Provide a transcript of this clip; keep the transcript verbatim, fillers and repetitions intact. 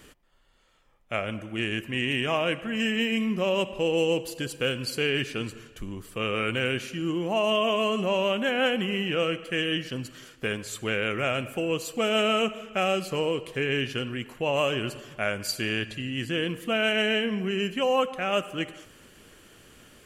And with me I bring the Pope's dispensations to furnish you all on any occasions. Then swear and forswear as occasion requires, and cities inflame with your Catholic